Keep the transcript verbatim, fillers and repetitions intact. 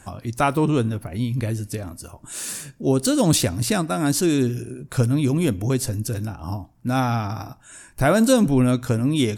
啊，大多数人的反应应该是这样子哦。我这种想象当然是可能永远不会成真啦哦。那台湾政府呢，可能也